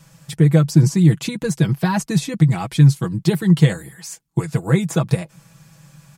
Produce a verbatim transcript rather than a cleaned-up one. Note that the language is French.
Pick ups and see your cheapest and fastest shipping options from different carriers with rates up to